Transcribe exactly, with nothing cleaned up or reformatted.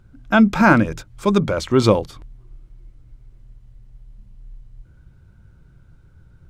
and pan it for the best result.